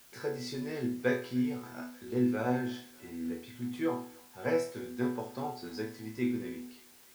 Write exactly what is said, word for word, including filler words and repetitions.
traditionnel Bakir, l'élevage et l'apiculture restent d'importantes activités économiques.